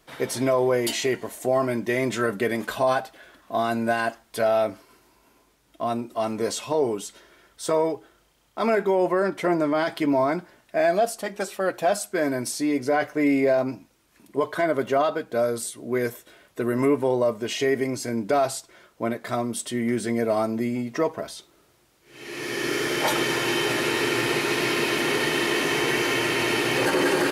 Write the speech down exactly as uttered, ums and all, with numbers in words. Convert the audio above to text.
It's no way, shape, or form in danger of getting caught on that uh, on on this hose. So I'm going to go over and turn the vacuum on, and let's take this for a test spin and see exactly um, what kind of a job it does with the removal of the shavings and dust when it comes to using it on the drill press.